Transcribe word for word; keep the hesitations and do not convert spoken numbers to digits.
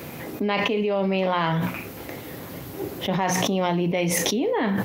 naquele homem lá? Churrasquinho ali da esquina?